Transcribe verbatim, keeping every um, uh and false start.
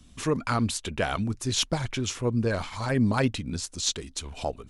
from Amsterdam with dispatches from their High Mightiness the States of Holland.